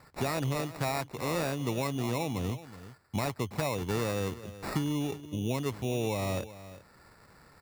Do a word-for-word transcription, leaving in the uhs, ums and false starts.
John Hancock and the one, the only, Michael Kelly. They are two wonderful uh,